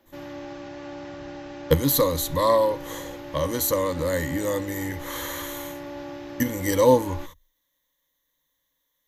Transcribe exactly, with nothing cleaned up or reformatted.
If it's something small, or if it's something like, you know what I mean, you can get over.